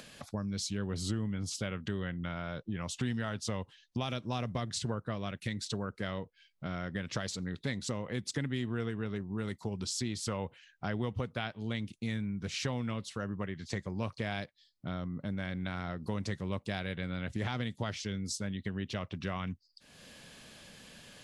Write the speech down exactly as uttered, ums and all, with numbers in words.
platform this year with Zoom instead of doing, uh, you know, StreamYard. So a lot of, lot of bugs to work out, a lot of kinks to work out, uh, going to try some new things. So it's going to be really, really, really cool to see. So I will put that link in the show notes for everybody to take a look at, um, and then uh, go and take a look at it. And then if you have any questions, then you can reach out to John.